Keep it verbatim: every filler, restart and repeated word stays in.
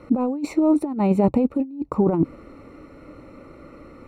बावैसोआव जानाय जाथायफोरनि खौरां।